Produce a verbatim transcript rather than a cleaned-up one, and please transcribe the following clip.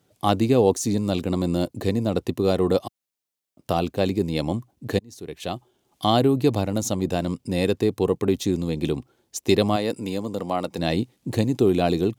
അധിക ഓക്സിജൻ നൽകണമെന്ന് ഖനി നടത്തിപ്പുകാരോട് താൽക്കാലിക നിയമം, ഖനി സുരക്ഷ, ആരോഗ്യ ഭരണ സംവിധാനം നേരത്തെ പുറപ്പെടുവിച്ചിരുന്നുവെങ്കിലും സ്ഥിരമായ നിയമനിർമ്മാണത്തിനായി ഖനി തൊഴിലാളികൾ